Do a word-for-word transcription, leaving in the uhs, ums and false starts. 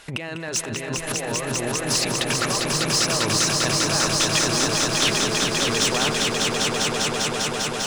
Again, as the dance floor, the words seem to cross themselves and adapt to the rhythm.